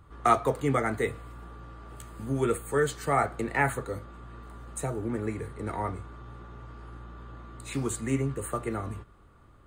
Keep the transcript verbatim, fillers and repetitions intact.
uh, Kopking Bagante. We were the first tribe in Africa to have a woman leader in the army. She was leading the fucking army.